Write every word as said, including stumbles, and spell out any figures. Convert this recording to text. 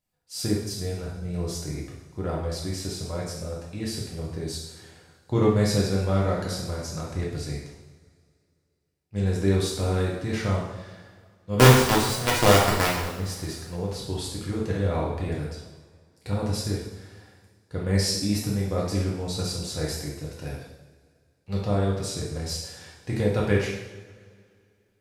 Sirds vienmēr mīlestība, kurā mēs visi esam aicināti iesakņoties, kuru mēs aizvien vairāk esam aicināti iepazīt. Mīļais Dievs, tā ir tiešām no vienas puses noslēpuma un mistiska, no otras puses tik ļoti reāla pieredze. Kā tas ir, ka mēs īstenībā dziļumos esam saistīti ar Tevi? Nu tā jau tas ir. Mēs tikai tāpēc,